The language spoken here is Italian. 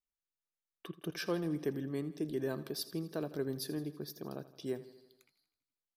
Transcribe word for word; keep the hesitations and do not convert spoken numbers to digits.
Tutto ciò inevitabilmente diede ampia spinta alla prevenzione di queste malattie.